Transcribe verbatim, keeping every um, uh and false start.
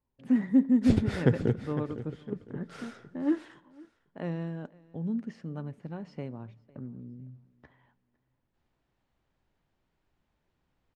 Evet, doğrudur. Ee, onun dışında mesela şey var. Hmm,